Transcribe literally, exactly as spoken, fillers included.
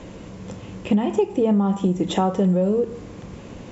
Can I take the M R T to Charlton Road?